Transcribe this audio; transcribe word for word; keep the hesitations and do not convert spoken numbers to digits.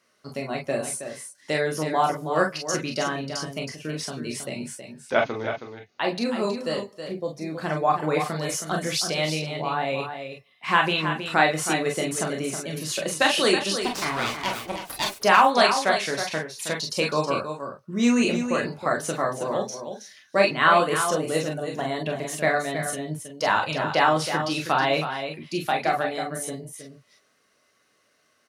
something like this, like this. There's, there's a lot of work, work to be done to, be done to think to through some of these things. things. Definitely, definitely. I do hope, I do that, hope that people do kind of walk away from this understanding, understanding why, why having, having privacy, privacy within some of these infrastructures, especially, especially just DAO-like structures start, start to take over, over really important parts of our world. world. Right now, right they now, still they live still in the live land of experiments, experiments and, DAO, you know, DAOs, DAOs for DeFi, DeFi, DeFi governance, and, and